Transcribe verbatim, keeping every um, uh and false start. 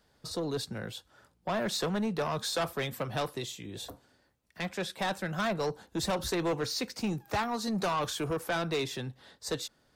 So listeners, why are so many dogs suffering from health issues? Actress Katherine Heigl, who's helped save over sixteen thousand dogs through her foundation, said